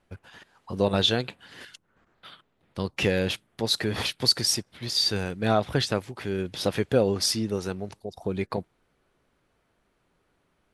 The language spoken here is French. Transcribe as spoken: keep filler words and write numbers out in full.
dans la jungle. Donc euh, je pense que je pense que c'est plus. euh, Mais après, je t'avoue que ça fait peur aussi dans un monde contrôlé.